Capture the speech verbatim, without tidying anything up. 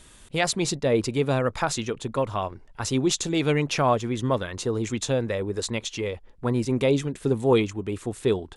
He asked me today to give her a passage up to Godhavn, as he wished to leave her in charge of his mother until his return there with us next year, when his engagement for the voyage would be fulfilled.